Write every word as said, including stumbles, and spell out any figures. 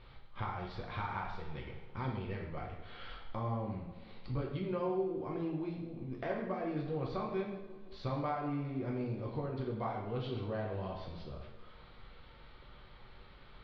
how I say, how I say nigga. I mean everybody. Um, but you know, I mean, we everybody is doing something. Somebody, I mean, according to the Bible, let's just rattle off some stuff.